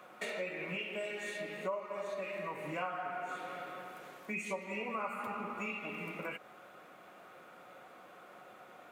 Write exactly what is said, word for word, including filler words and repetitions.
ερημίτες, οικιώτες και κοινοβιάτες πιστοποιούν αυτού του τύπου την